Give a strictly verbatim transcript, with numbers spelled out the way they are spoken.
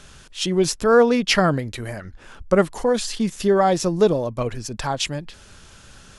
She was thoroughly charming to him, but of course he theorized a little about his attachment.